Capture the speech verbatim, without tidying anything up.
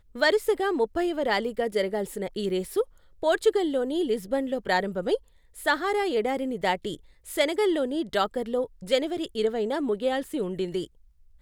వరుసగా ముప్పైవ ర్యాలీగా జరగాల్సిన ఈ రేసు, పోర్చుగల్లోని లిస్బన్లో ప్రారంభమై, సహారా ఎడారిని దాటి సెనెగల్లోని డాకర్లో జనవరి ఇరవైన ముగియాల్సి ఉండింది.